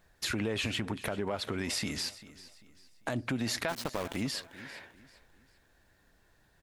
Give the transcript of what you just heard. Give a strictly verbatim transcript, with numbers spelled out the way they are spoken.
its relationship with cardiovascular disease. And to discuss about this,